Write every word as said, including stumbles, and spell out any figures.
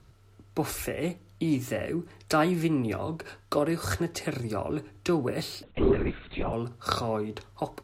bwffe, iddew, daufiniog, goruwchnaturiol, dywyll, enghreifftiol, choed, hop